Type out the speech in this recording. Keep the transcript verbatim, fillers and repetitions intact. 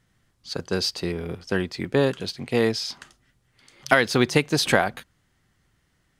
Set this to thirty-two bit just in case. All right, so we take this track.